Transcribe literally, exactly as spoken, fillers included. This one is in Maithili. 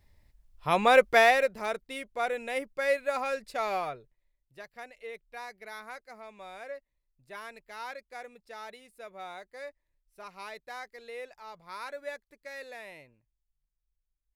हमर पैर धरती पर नहि पड़ि रहल छल जखन एकटा ग्राहक हमर जानकार कर्मचारीसभक सहायताक लेल आभार व्यक्त कयलनि।